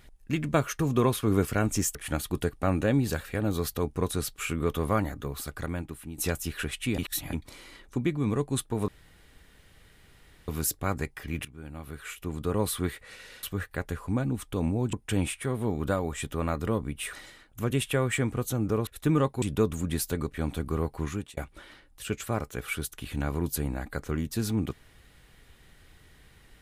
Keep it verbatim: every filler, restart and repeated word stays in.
Liczba chrztów dorosłych we Francji na skutek pandemii zachwiany został proces przygotowania do sakramentów inicjacji chrześcijańskiej. W ubiegłym roku spowodował spadek liczby nowych chrztów dorosłych. Dorosłych katechumenów to młodzi. Częściowo udało się to nadrobić. dwadzieścia osiem procent dorosłych w tym roku do dwudziestego piątego roku życia. Trzy czwarte wszystkich nawróceń na katolicyzm do